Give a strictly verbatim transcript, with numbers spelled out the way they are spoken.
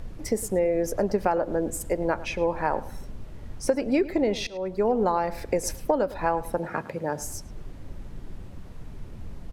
latest news and developments in natural health, so that you can ensure your life is full of health and happiness.